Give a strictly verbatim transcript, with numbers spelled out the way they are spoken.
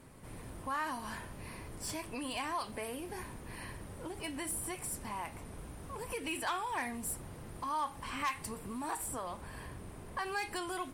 Wow, check me out, babe. Look at this six-pack. Look at these arms, all packed with muscle. I'm like a little